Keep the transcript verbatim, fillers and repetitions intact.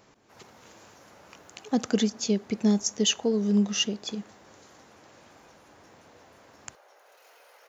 открытие пятнадцатой школы в ингушетии